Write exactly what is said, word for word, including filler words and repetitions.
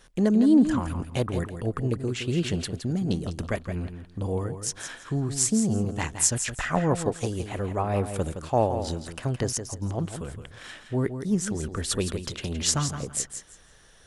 In the meantime, Edward opened negotiations with many of the Breton lords, who, seeing that such powerful aid had arrived for the cause of the Countess of Montfort, were easily persuaded to change sides.